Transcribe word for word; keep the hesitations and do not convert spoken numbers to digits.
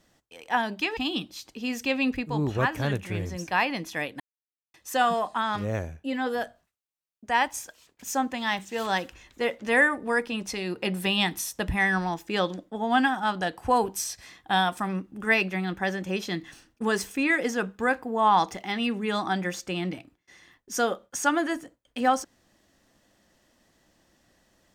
uh, giving changed. He's giving people Ooh, positive kind of dreams, dreams and guidance right now. So, um, yeah. you know, the that's something I feel like they're, they're working to advance the paranormal field. One of the quotes uh, from Greg during the presentation was, "Fear is a brick wall to any real understanding." So some of the, th- he also,